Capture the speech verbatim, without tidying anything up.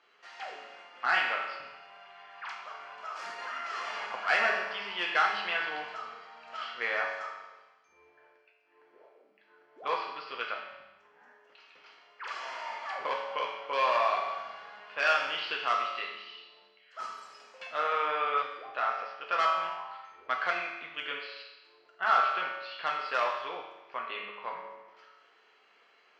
Mein Gott. Auf einmal sind diese hier gar nicht mehr so schwer. Los, wo bist du, Ritter? Ho, ho, ho. Vernichtet habe ich dich. Äh, da ist das Ritterwappen. Man kann übrigens... Ah, stimmt. Ich kann es ja auch so von dem bekommen.